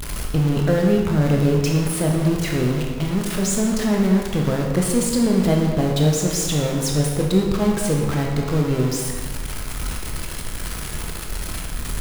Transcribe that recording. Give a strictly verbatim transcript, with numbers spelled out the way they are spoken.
In the early part of eighteen seventy-three, and for some time afterward, the system invented by Joseph Stearns was the duplex in practical use.